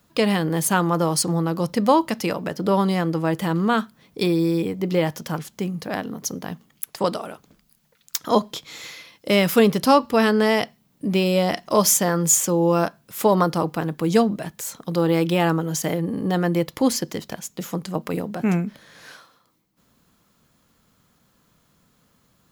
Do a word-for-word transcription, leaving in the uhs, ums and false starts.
henne samma dag som hon har gått tillbaka till jobbet. Och då har hon ju ändå varit hemma i, det blir ett och ett halvt dygn tror jag, eller något sånt där. Två dagar då. Och eh, får inte tag på henne. Det, och sen så får man tag på henne på jobbet. Och då reagerar man och säger, nej men det är ett positivt test. Du får inte vara på jobbet. Mm.